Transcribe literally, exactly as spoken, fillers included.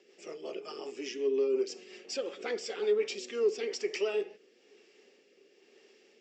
for a lot of our visual learners. So thanks to Annie Ritchie School, thanks to Claire.